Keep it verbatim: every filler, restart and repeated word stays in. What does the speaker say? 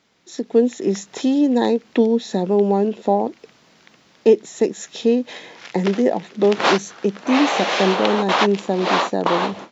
Sequence is T nine two seven one four eight six K and date of birth is eighteen September nineteen seventy seven